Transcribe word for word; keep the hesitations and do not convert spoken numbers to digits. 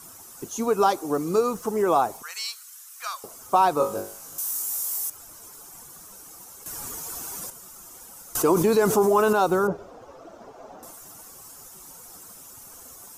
that you would like removed from your life. Ready, go. Five of them. Don't do them for one another.